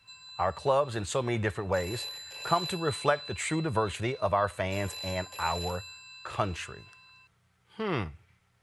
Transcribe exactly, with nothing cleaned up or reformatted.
Our clubs, in so many different ways, come to reflect the true diversity of our fans and our country. Hmm.